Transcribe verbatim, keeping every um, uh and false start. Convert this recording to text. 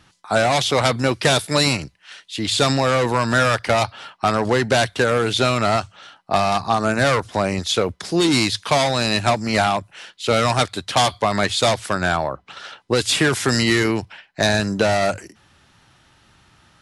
I also have no Kathleen. She's somewhere over America on her way back to Arizona uh, on an airplane. So please call in and help me out so I don't have to talk by myself for an hour. Let's hear from you. And uh,